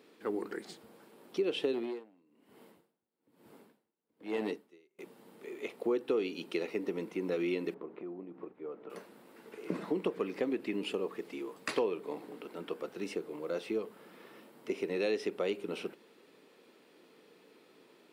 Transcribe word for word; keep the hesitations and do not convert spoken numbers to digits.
a Bullrich. Quiero ser bien, bien este, escueto y, y que la gente me entienda bien de por qué uno y por qué otro. Eh, Juntos por el Cambio tiene un solo objetivo, todo el conjunto, tanto Patricia como Horacio, de generar ese país que nosotros